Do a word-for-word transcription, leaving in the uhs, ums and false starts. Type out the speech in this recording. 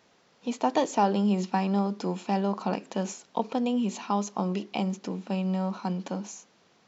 he started selling his vinyl to fellow collectors opening his house on weekends to vinyl hunters